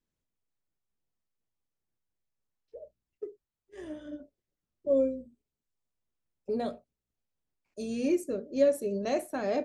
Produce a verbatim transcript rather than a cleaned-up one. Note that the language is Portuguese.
Foi. Não, isso. E assim, nessa